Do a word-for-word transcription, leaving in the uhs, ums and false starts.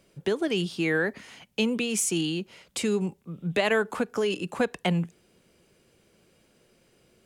ability here in B C to better quickly equip and